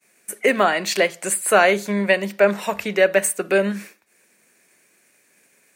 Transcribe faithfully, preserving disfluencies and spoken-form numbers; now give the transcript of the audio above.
Das ist immer ein schlechtes Zeichen, wenn ich beim Hockey der Beste bin.